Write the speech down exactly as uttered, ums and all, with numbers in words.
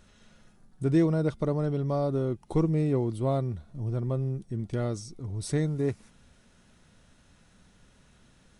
د دې اونۍ د خبرونه ملما د کورمي یو ځوان هنرمند امتیاز حسین دی.